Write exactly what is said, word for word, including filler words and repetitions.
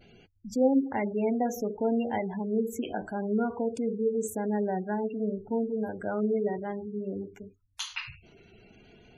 John alienda sokoni Alhamisi akanunua koti zuri sana la rangi nyekundu na gauni la rangi nyeupe.